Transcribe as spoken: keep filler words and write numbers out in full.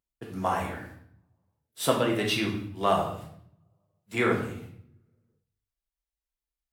admire, somebody that you love dearly.